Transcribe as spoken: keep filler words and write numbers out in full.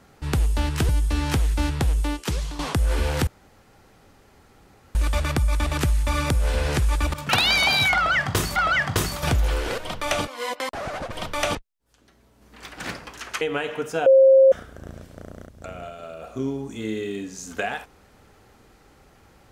Hey Mike, what's up? Uh, who is that?